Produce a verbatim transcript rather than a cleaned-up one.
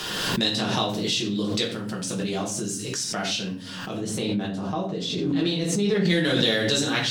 mental health issue look different from somebody else's expression of the same mental health issue. I mean, it's neither here nor there. It doesn't actually